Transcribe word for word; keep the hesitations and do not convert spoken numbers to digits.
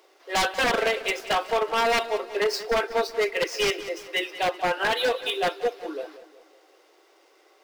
La torre está formada por tres cuerpos decrecientes del campanario y la cúpula.